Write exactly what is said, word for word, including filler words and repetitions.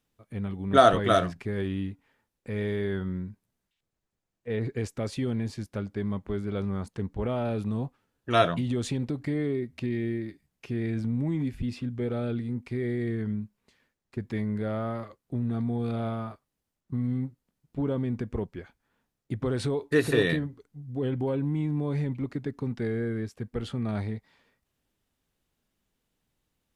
en algunos Claro, países claro. que hay em, e- estaciones, está el tema pues de las nuevas temporadas, ¿no? Claro. Y yo siento que, que, que es muy difícil ver a alguien que, em, que tenga una moda mm, puramente propia. Y por eso Sí, sí. creo que vuelvo al mismo ejemplo que te conté de, de este personaje